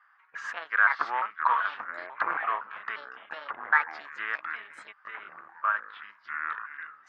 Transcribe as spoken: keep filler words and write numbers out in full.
Se graduó con el título de bachiller en siete bachiller